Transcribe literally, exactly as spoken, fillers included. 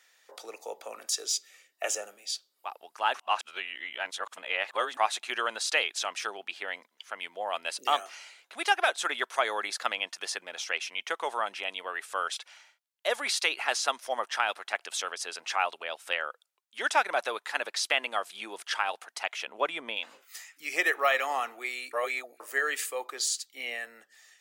political opponents as, as enemies. Wow, well, glad you're a prosecutor in the state, so I'm sure we'll be hearing from you more on this. Yeah. Um, can we talk about sort of your priorities coming into this administration? You took over on January first. Every state has some form of child protective services and child welfare. You're talking about, though, kind of expanding our view of child protection. What do you mean? You hit it right on. We are very focused in